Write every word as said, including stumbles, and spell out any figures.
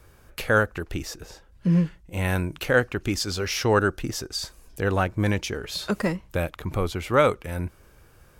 character pieces. Mm-hmm. And character pieces are shorter pieces. They're like miniatures okay. that composers wrote. And